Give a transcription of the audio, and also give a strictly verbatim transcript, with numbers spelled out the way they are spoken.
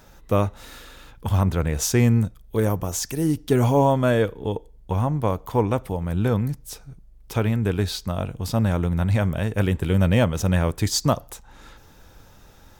och han drar ner sin och jag bara skriker och har mig och, och han bara kollar på mig lugnt, tar in det, lyssnar och sen när jag lugnar ner mig, eller inte lugnar ner mig, sen när jag har tystnat